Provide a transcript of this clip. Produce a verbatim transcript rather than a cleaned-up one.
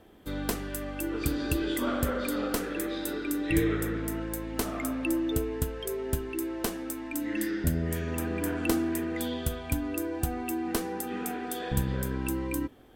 This is just my grandson that thinks that the dealer.